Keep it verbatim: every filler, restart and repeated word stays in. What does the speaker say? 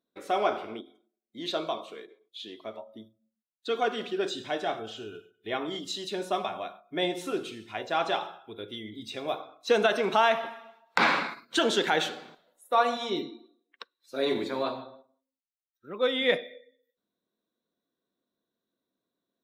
三万平米，依山傍水，是一块宝地。这块地皮的起拍价格是两亿七千三百万，每次举牌加价不得低于一千万。现在竞拍，正式开始。三亿，三亿五千万，十个亿。